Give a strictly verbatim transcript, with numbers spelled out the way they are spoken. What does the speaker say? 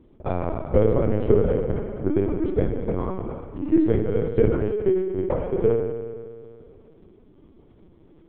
Uh, but I want to make sure that I really understand the phenomena using the generated